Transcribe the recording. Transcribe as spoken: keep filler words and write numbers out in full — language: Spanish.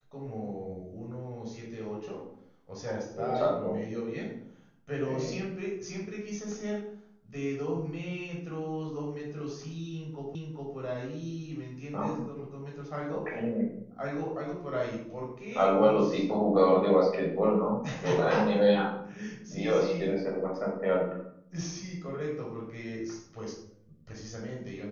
como uno siete ocho, o sea, está el Exacto. promedio bien, pero Sí. siempre, siempre quise ser de dos metros, dos metros cinco, por ahí, ¿me Ah, entiendes? Dos, dos metros algo, ok. algo, algo por ahí. ¿Por qué? Algo a No lo s- tipo jugador de basquetbol, ¿no? De la N B A. Sí, Dios, sí, quiere ser bastante alto. sí, correcto, porque s- pues precisamente yo